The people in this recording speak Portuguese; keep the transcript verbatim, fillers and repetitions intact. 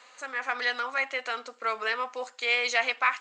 A minha família não vai ter tanto problema porque já repartiu